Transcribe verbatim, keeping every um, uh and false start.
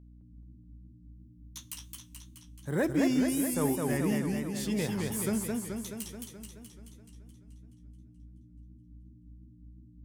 Rabi sau ɗari shi ne hamsin.